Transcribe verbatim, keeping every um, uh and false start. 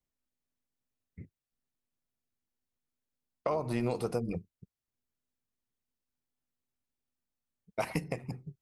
اه، دي نقطة تانية.